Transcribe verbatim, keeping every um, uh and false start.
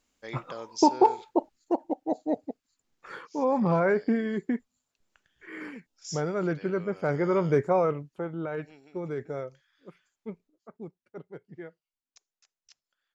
Right answer. ओ भाई, मैंने ना सही लिटरली अपने फैन की तरफ देखा और फिर लाइट को देखा। उत्तर मिल गया।